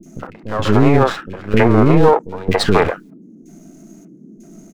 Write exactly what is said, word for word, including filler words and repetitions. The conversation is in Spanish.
Estados Unidos, Reino Unido o Venezuela.